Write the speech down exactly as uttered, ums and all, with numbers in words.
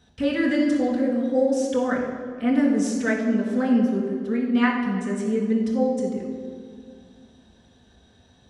Peter then told her the whole story, and of his striking the flames with the three napkins as he had been told to do.